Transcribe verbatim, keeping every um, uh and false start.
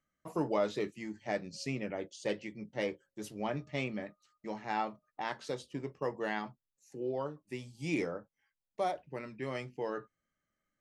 offer was, if you hadn't seen it, I said you can pay this one payment. You'll have access to the program for the year. But what I'm doing for